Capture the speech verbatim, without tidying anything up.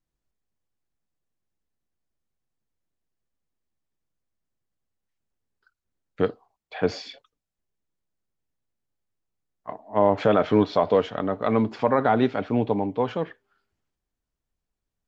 ف- تحس. اه فعلا ألفين وتسعتاشر، انا انا متفرج عليه في ألفين وتمنتاشر.